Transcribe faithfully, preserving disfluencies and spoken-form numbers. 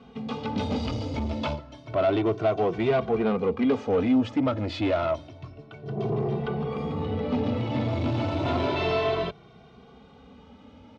Παραλίγο τραγωδία από την ανατροπή λεωφορείου στη Μαγνησία.